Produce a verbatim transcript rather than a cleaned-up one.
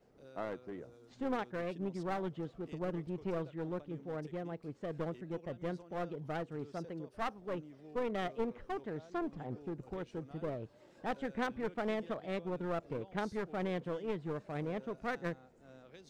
All right, see ya. Stu Greg, meteorologist with the weather details you're looking for. And again, like we said, don't forget that dense fog advisory is something you're probably going to encounter sometime through the course of today. That's your Compeer Financial Ag Weather Update. Compeer Financial is your financial partner